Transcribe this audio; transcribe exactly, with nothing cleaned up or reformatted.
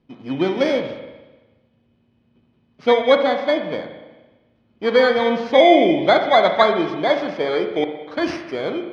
you will live. So what's at stake there? Your very own soul. That's why the fight is necessary for Christian